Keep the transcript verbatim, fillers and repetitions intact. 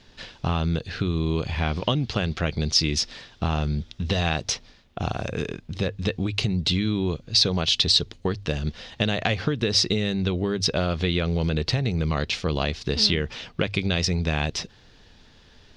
um, who have unplanned pregnancies, um, that uh, that that we can do so much to support them. And I, I heard this in the words of a young woman attending the March for Life this mm. year, recognizing that